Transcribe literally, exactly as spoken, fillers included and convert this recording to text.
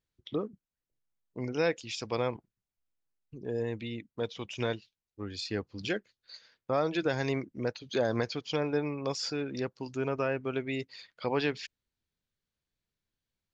mutlu. Dediler ki işte bana e, bir metro tünel projesi yapılacak. Daha önce de hani metro, yani metro tünellerin nasıl yapıldığına dair böyle bir kabaca bir